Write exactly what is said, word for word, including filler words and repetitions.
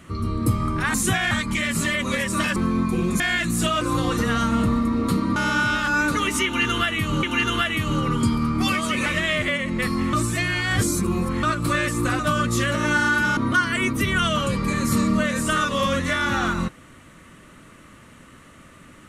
Sé che se questa penso noia. Noi siamo i numeri uno, siamo i numeri uno. Musica è lo stesso, ma questa non ce l'ha. Vai Dio, questa voglia.